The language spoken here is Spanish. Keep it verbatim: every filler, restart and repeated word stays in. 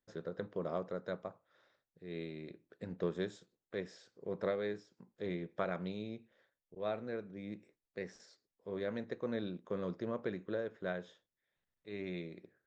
hace otra temporada, otra etapa. Eh, entonces, pues otra vez, eh, para mí, Warner, di- pues obviamente con el, con la última película de Flash, eh,